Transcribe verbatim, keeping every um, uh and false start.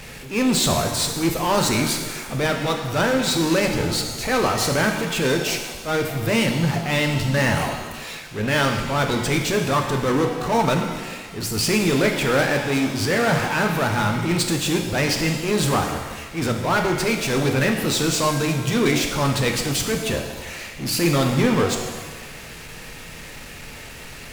Insights with Aussies about what those letters tell us about the church both then and now. Renowned Bible teacher Doctor Baruch Korman is the senior lecturer at the Zerah Avraham Institute based in Israel. He's a Bible teacher with an emphasis on the Jewish context of Scripture. He's seen on numerous